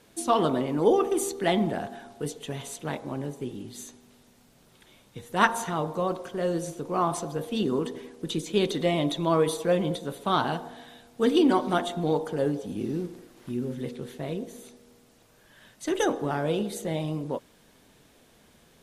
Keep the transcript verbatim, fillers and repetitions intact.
Solomon, in all his splendor, was dressed like one of these. If that's how God clothes the grass of the field, which is here today and tomorrow is thrown into the fire, will he not much more clothe you, you of little faith? So don't worry, saying, what